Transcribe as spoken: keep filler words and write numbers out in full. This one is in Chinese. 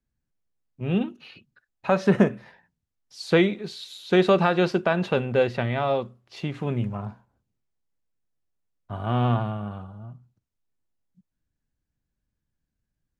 嗯，他是所以所以说他就是单纯的想要欺负你吗？啊，